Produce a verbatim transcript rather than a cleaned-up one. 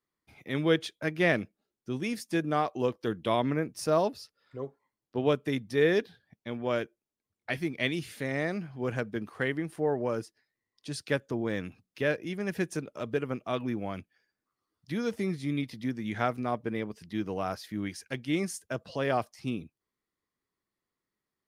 in which, again, the Leafs did not look their dominant selves. Nope. But what they did, and what I think any fan would have been craving for, was just get the win. Get, even if it's an, a bit of an ugly one, do the things you need to do that you have not been able to do the last few weeks against a playoff team.